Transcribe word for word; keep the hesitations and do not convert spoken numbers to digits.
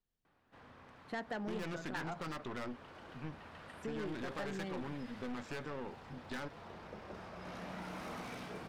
Ya está muy... Y ya no sé, ya no está natural. Uh-huh. Sí, sí, ya, ya parece como un demasiado... ya